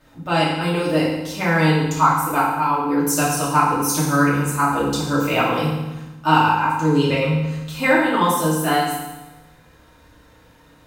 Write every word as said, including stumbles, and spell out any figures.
But I know that Karen talks about how weird stuff still happens to her and has happened to her family uh, after leaving. Karen also says